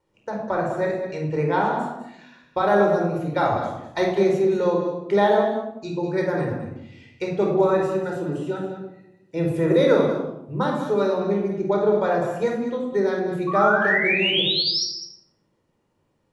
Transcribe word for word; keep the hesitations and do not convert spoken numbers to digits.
para ser entregadas para los damnificados. Hay que decirlo claro y concretamente. Esto puede haber sido una solución en febrero, marzo de dos mil veinticuatro para cientos de damnificados que han tenido que